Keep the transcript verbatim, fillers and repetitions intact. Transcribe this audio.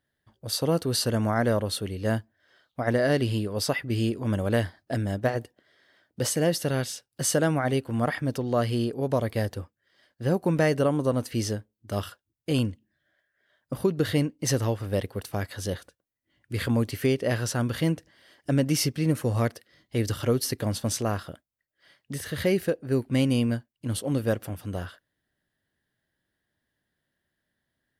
والصلاة والسلام على رسول الله وعلى آله وصحبه ومن والاه، أما بعد. Beste luisteraars, assalamu alaikum wa rahmatullahi wa barakatuh. Welkom bij de Ramadan Adviezen, dag één. Een goed begin is het halve werk, wordt vaak gezegd. Wie gemotiveerd ergens aan begint en met discipline volhardt, heeft de grootste kans van slagen. Dit gegeven wil ik meenemen in ons onderwerp van vandaag.